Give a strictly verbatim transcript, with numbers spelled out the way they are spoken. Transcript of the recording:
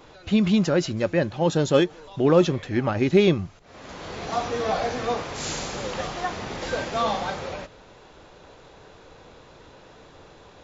偏偏就喺前日俾人拖上水，冇耐仲斷埋氣添。